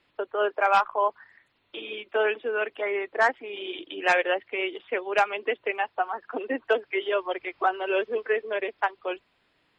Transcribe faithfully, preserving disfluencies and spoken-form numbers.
todo el trabajo y todo el sudor que hay detrás y, y la verdad es que seguramente estén hasta más contentos que yo, porque cuando lo sufres no eres tan consciente